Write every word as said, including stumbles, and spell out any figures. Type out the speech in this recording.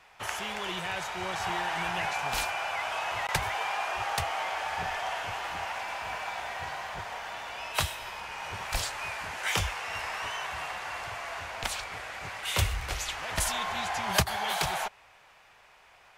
See what he has for us here in the next one. Let's see if these two heavyweights decide.